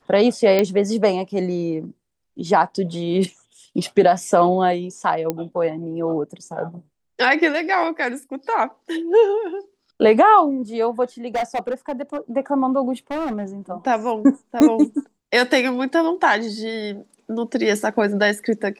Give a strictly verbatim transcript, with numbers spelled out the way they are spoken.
para isso, e aí às vezes vem aquele jato de inspiração, aí sai algum poeminha ou outro, sabe? Ai, que legal, eu quero escutar. Legal, um dia eu vou te ligar só pra ficar de- declamando alguns poemas, então. Tá bom, tá bom. Eu tenho muita vontade de nutrir essa coisa da escrita